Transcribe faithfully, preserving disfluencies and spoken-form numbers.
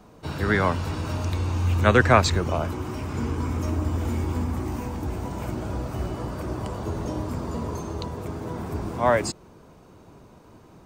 Here we are. Another Costco buy. All right.